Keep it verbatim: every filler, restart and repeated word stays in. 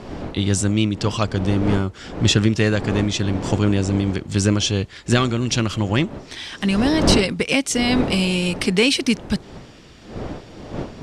יזמים מתוך האקדמיה, משלבים את הידע האקדמי שלהם, חוברים ליזמים, וזה מה ש... זה המנגנון שאנחנו רואים? אני אומרת שבעצם, כדי שתתפתח